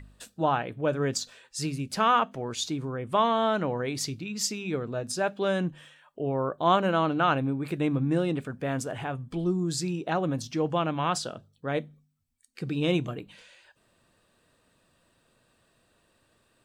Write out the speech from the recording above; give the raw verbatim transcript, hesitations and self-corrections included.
fly, whether it's Z Z Top or Stevie Ray Vaughan or A C D C or Led Zeppelin or on and on and on. I mean, we could name a million different bands that have bluesy elements. Joe Bonamassa, right? Could be anybody.